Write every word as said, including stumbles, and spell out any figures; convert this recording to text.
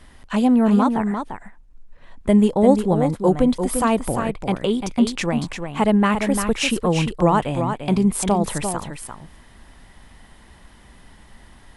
I am your, I mother. Am your mother. Then the old, then the woman, old woman opened, opened the sideboard, the sideboard and ate and, and drank, drank, had a mattress, had a mattress which she owned, which she brought, in, brought in and installed, and installed herself. herself.